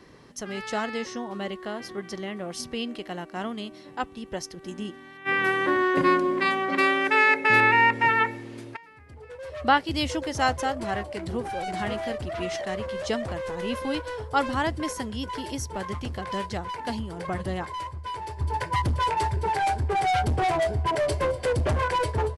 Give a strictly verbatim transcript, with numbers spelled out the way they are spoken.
समेत चार देशों अमेरिका, स्विट्जरलैंड और स्पेन के कलाकारों ने अपनी प्रस्तुति दी। बाकी देशों के साथ साथ भारत के ध्रुव घाणेकर की पेशकारी की जमकर तारीफ हुई और भारत में संगीत की इस पद्धति का दर्जा कहीं और बढ़ गया।